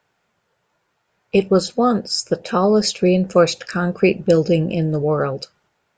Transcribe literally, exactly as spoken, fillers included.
It was once the tallest reinforced concrete building in the world.